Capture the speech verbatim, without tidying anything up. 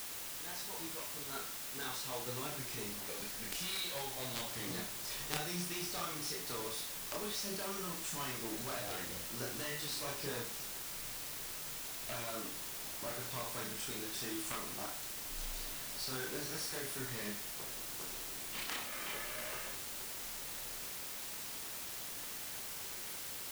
And that's what we got from that mouse holder library key. We've got the, the key of unlocking. Yeah. Now these these diamond tip doors, I wish they diamond or triangle, whatever. Yeah. They're just like a um, like a pathway between the two, front and back. So let's let's go through here.